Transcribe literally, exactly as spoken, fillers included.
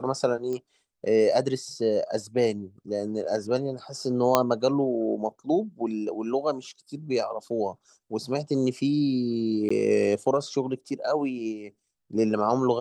مثلا ايه، آه، ادرس آه، اسباني، لان الاسباني انا حاسس ان هو مجاله مطلوب وال- واللغه مش كتير بيعرفوها. وسمعت ان في آه، فرص شغل كتير قوي للي معاهم